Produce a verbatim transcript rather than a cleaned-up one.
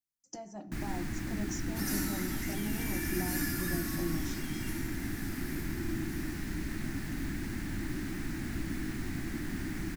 Desert birds could explain to him the meaning of life without ownership.